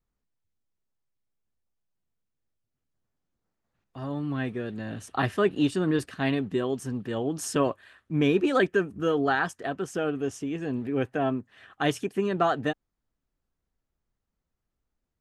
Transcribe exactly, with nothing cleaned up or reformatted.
Oh my goodness. I feel like each of them just kind of builds and builds. So maybe like the the last episode of the season with um I just keep thinking about them